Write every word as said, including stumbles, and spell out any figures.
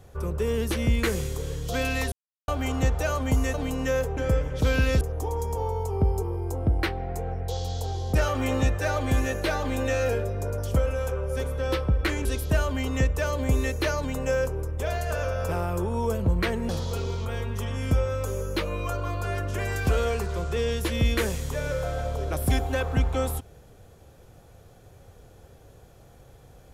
Tant désiré, je vais les terminer, terminer, terminer. Je vais les terminer, terminer, terminer. Je vais les exterminer, exterminer, terminer, terminer. Là où elle m'emmène, je l'ai tant désiré. La suite n'est plus qu'un